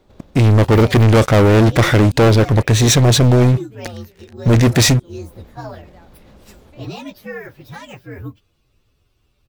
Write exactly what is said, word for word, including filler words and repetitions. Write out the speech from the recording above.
Y me acuerdo que ni lo acabé el pajarito, o sea, como que sí se me hace muy, muy difícil.